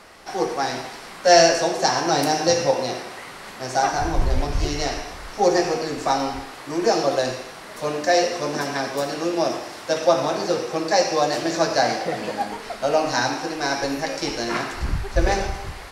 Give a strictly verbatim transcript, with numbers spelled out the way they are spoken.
พูดไปแต่สงสารหน่อยนะเลขหกเนี่ยสามสามหกเนี่ยบางทีเนี่ยพูดให้คนอื่นฟังรู้เรื่องหมดเลยคนใกล้คนห่างๆตัวนี่รู้หมดแต่ปวดหัวที่สุดคนใกล้ตัวเนี่ยไม่เข้าใจเราลองถามขึ้นมาเป็นทักษิณเลยนะใช่ไหม